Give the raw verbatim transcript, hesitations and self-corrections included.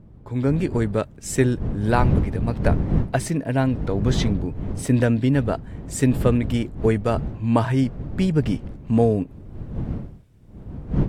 ꯈꯨꯡꯒꯪꯒꯤ ꯑꯣꯏꯕ ꯁꯤꯜ ꯂꯥꯡꯕꯒꯤꯗꯃꯛꯇ ꯑꯁꯤꯟ ꯑꯔꯥꯡ ꯇꯧꯕꯁꯤꯡꯕꯨ ꯁꯤꯟꯗꯝꯕꯤꯅꯕ ꯁꯤꯟꯐꯝꯒꯤ ꯑꯣꯏꯕ ꯃꯍꯩ ꯄꯤꯕꯒꯤ ꯃꯑꯣꯡ